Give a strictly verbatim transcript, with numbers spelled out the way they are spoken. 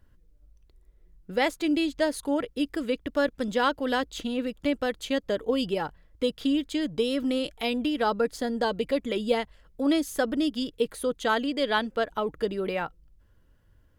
West Indies दा score इक wicket पर पंजाह् कोला छें विकटें पर छअत्तर होई गेआ ते खीर च देव ने एंडी राबर्ट्स दा विकट लेइयै उ'नें सभनें गी इक सौ चाली दे रन पर आउट करी ओड़ेआ।